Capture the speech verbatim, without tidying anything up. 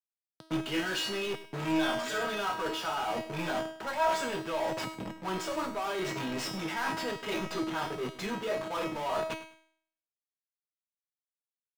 Beginner sneeze? No, certainly not for a child. No, perhaps an adult. When someone buys these, you have to take into account that they do get quite large.